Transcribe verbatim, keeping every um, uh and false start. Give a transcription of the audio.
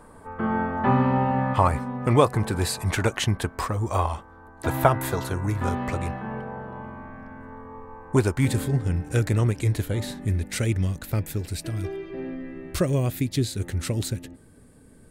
Hi, and welcome to this introduction to Pro R, the FabFilter reverb plugin. With a beautiful and ergonomic interface in the trademark FabFilter style, Pro R features a control set,